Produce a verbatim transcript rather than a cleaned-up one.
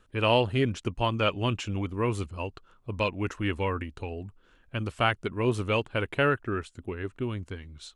It all hinged upon that luncheon with Roosevelt, about which we have already told, and the fact that Roosevelt had a characteristic way of doing things.